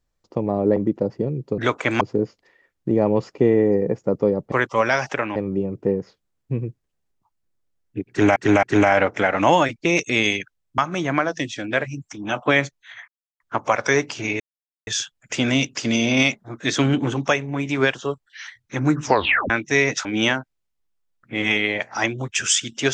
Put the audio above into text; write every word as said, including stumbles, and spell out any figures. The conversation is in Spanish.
tomado la invitación, Lo que más, entonces digamos que está todavía pe- sobre todo la gastronomía. pendiente eso. Cla- cla- Claro, claro, no, es que eh, más me llama la atención de Argentina, pues, aparte de que es, tiene, tiene, es un, es un país muy diverso, es muy importante, mía, eh, hay muchos sitios